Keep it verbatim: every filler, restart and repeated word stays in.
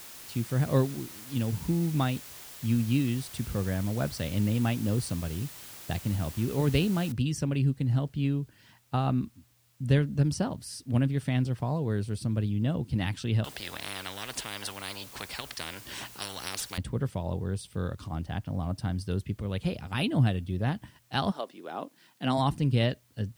to for or you know who might you use to program a website, and they might know somebody that can help you, or they might be somebody who can help you um, they're themselves. One of your fans or followers or somebody you know can actually help you. And a lot of times when I need quick help done, I'll ask my Twitter followers for a contact. And a lot of times those people are like, hey, I know how to do that. I'll help you out. And I'll often get a